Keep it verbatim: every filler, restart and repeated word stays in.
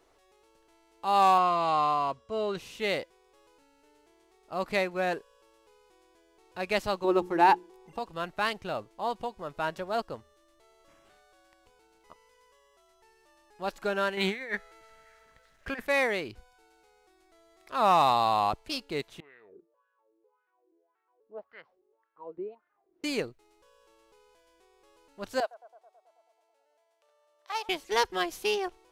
Oh, bullshit. Okay, well, I guess I'll go look for that. Pokemon Fan Club. All Pokemon fans are welcome. What's going on in here? Clefairy. Aww, Pikachu. What's this? Goldeen? Steel. What's up? I just love my seal.